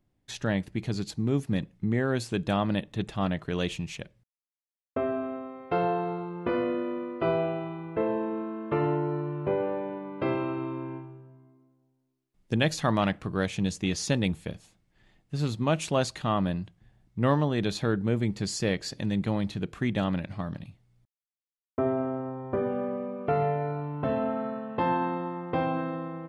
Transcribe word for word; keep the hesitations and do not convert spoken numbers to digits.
strength because its movement mirrors the dominant tectonic relationship. The next harmonic progression is the ascending fifth. This is much less common. Normally it is heard moving to six and then going to the predominant harmony.